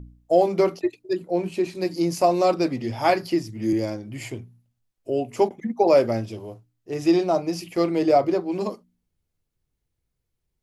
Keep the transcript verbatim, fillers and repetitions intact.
on dört yaşındaki, on üç yaşındaki insanlar da biliyor. Herkes biliyor yani düşün. O çok büyük olay bence bu. Ezel'in annesi Kör Melia bile bunu